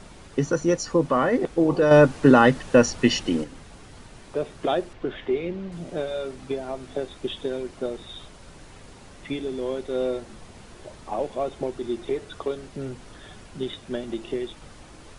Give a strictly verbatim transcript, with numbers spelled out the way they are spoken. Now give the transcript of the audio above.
Ist das jetzt vorbei oder bleibt das bestehen? Das bleibt bestehen. Wir haben festgestellt, dass viele Leute auch aus Mobilitätsgründen nicht mehr in die Kirche